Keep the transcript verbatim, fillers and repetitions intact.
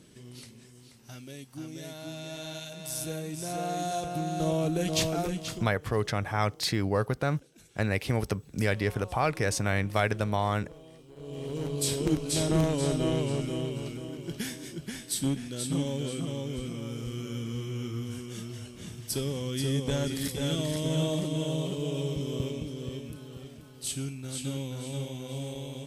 My approach on how to work with them, and I came up with the, the idea for the podcast, and I invited them on.